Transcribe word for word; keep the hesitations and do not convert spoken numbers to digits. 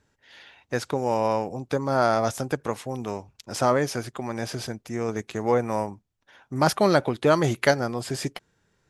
Es como un tema bastante profundo, ¿sabes? Así como en ese sentido de que, bueno, más con la cultura mexicana, no sé si